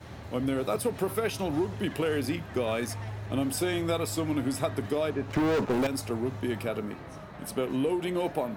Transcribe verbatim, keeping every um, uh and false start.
I'm there. That's what professional rugby players eat, guys. And I'm saying that as someone who's had the guided tour of the Leinster Rugby Academy. It's about loading up on